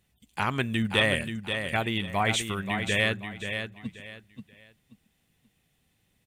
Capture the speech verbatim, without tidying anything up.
I'm a new dad. I'm a new dad. Got any advice for a new dad? New dad. New dad.